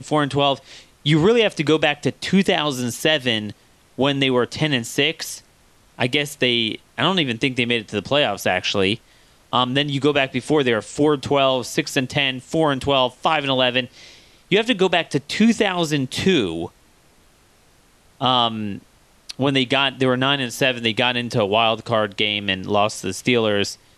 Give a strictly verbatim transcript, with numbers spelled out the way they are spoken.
four and twelve. You really have to go back to two thousand seven when they were ten and six. I guess they, I don't even think they made it to the playoffs, actually. Um, then you go back before, they were four and twelve, six and ten, four and twelve, five and eleven. You have to go back to two thousand two um, when they got, they were nine and seven. They got into a wild card game and lost to the Steelers.